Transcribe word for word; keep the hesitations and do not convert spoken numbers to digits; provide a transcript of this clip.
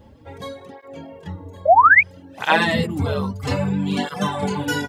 I'd welcome you home.